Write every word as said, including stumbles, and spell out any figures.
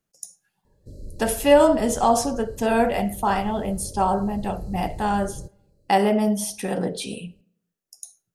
The film is also the third and final installment of Mehta's "Elements" trilogy.